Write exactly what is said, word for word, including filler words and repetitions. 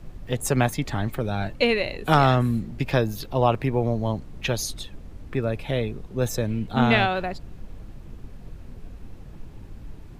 it's a messy time for that. It is. Um, yes. Because a lot of people won't, won't just be like, hey, listen. Uh, no, that's...